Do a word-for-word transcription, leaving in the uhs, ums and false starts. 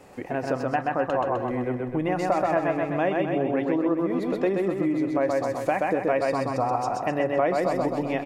and it's a macro type review. We now start having maybe more regular reviews, but these reviews are based on fact, they're based on data, and they're based on looking at